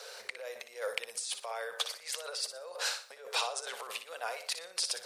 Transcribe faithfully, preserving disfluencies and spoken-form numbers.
a good idea or get inspired, please let us know. Leave a positive review in iTunes to